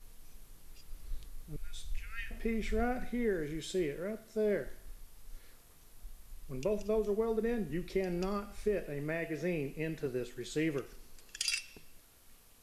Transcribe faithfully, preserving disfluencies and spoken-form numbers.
And this giant piece right here, as you see it right there, when both of those are welded in, you cannot fit a magazine into this receiver.